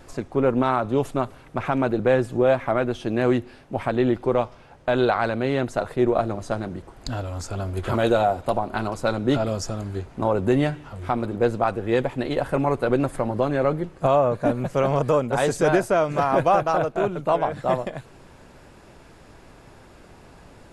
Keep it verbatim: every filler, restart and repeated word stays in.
الكولر مع ضيوفنا محمد الباز وحماده الشناوي محللي الكره العالميه. مساء الخير واهلا وسهلا بيكم. اهلا وسهلا بيك حماده. طبعا اهلا وسهلا بيك. اهلا وسهلا بيك. نور الدنيا. محمد الباز بعد غياب، احنا ايه اخر مره اتقابلنا في رمضان يا راجل؟ اه كان في رمضان بس السادسه مع بعض على طول. طبعا طبعا